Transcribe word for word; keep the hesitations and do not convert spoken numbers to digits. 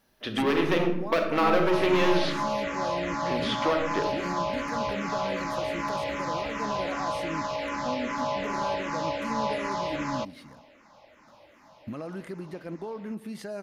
to do anything, but not everything is constructive. Melalui kebijakan Golden Visa,